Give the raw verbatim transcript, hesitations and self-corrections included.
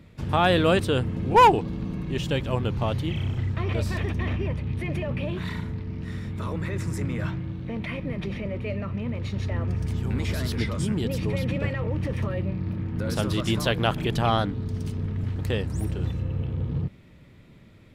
Hi, Leute. Wow. Hier steckt auch eine Party. Ein das etwas ist passiert. Sind Sie okay? Warum helfen Sie mir? Wenn Titan endlich findet, werden noch mehr Menschen sterben. Junge, mich was ist mit ihm jetzt Nicht, los? Wenn Sie meiner Route folgen. Da was haben Sie Dienstagnacht getan? Okay, Route.